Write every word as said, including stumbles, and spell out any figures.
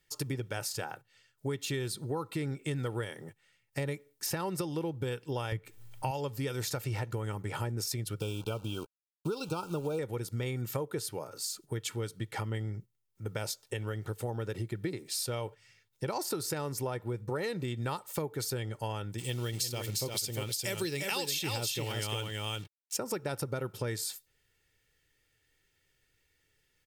to be the best at, which is working in the ring. And it sounds a little bit like all of the other stuff he had going on behind the scenes with A E W really got in the way of what his main focus was, which was becoming the best in-ring performer that he could be. So it also sounds like with Brandi not focusing on the in-ring, in-ring stuff and focusing, stuff and focusing on everything, on everything else she else has, she going, has on, going on, sounds like that's a better place.